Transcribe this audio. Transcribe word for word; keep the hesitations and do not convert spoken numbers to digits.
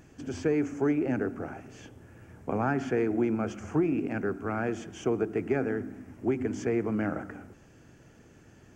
To say free enterprise. Well, I say we must free enterprise so that together we can save America.